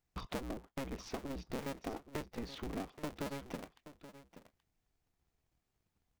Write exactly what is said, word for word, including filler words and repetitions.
et les services de l'État étaient sous leur autorité.